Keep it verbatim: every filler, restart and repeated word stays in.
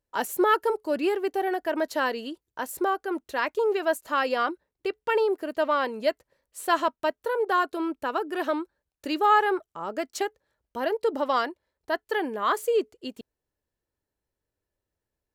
अस्माकं कोरियर्वितरणकर्मचारी अस्माकं ट्र्याकिङ्ग्व्यवस्थायां टिप्पणीं कृतवान् यत् सः पत्रं दातुं तव गृहं त्रिवारम् आगच्छत्, परन्तु भवान् तत्र नासीत् इति।